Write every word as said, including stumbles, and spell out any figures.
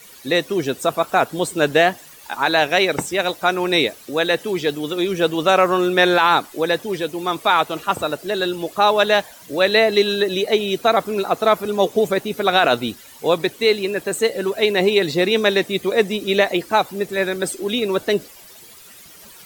لا توجد صفقات مسندة على غير الصيغ القانونية، ولا توجد يوجد ضرر للمال العام، ولا توجد منفعة حصلت لا للمقاولة ولا لأي طرف من الأطراف الموقوفة في الغرض، وبالتالي نتساءل أين هي الجريمة التي تؤدي إلى إيقاف مثل هذا المسؤولين والتنكيل